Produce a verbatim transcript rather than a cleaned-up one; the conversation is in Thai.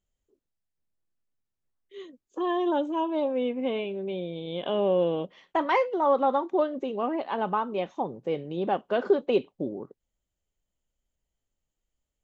ใช่เราชอบเอ็มวีเพลงนี้เออแต่ไม่เราเราต้องพูดจริงๆว่าเพลงอัลบั้มเนี้ยของเจนนี่แบบก็คือติดหู